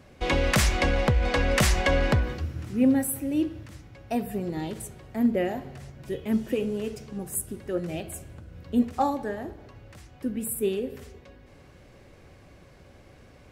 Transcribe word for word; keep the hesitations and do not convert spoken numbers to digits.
We must sleep every night under the impregnated mosquito net in order to be safe